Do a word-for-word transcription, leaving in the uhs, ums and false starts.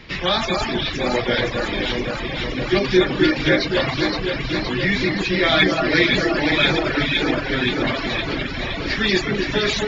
Processes nowadays are built in pre-test. We're using T I's latest O L E D trees. The tree is the first